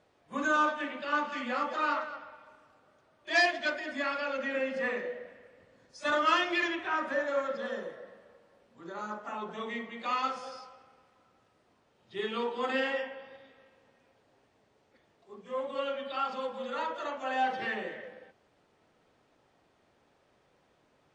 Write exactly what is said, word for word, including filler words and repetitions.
ગુજરાતની વિકાસની યાત્રા તેજ ગતિથી આગળ વધી રહી છે, સર્વાંગીણ વિકાસ થઈ રહ્યો છે। ગુજરાતના ઔદ્યોગિક વિકાસ, જે લોકોને ઉદ્યોગોનો વિકાસો ગુજરાત તરફ વળ્યા છે,